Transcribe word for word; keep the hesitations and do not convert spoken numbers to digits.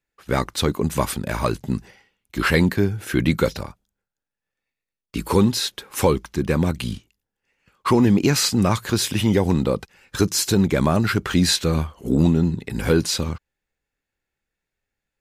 Werkzeug und Waffen erhalten, Geschenke für die Götter. Die Kunst folgte der Magie. Schon im ersten nachchristlichen Jahrhundert ritzten germanische Priester Runen in Hölzer,